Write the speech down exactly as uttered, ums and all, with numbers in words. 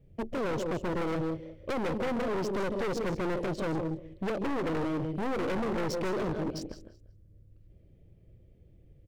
talouspaperilla, ennenkaan valmistella työskentelytason ja uudelleen juuri oman riskien antamista.